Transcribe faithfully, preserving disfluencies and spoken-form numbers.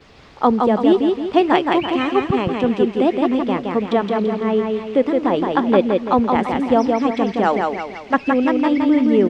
Ông cho biết thấy loại cúc khá hút hàng trong dịp Tết năm hai nghìn không trăm hai mươi hai. Từ tháng bảy âm lịch, ông đã sản giống hai trăm chậu. Mặc dù năm nay mưa nhiều